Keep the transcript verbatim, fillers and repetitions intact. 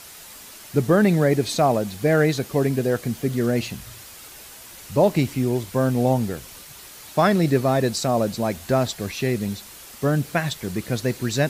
The burning rate of solids varies according to their configuration. Bulky fuels burn longer. Finely divided solids like dust or shavings burn faster because they present